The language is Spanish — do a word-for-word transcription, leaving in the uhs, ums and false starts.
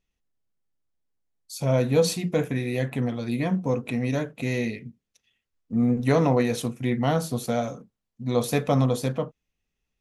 O sea, yo sí preferiría que me lo digan porque mira que mm, yo no voy a sufrir más, o sea, lo sepa, no lo sepa,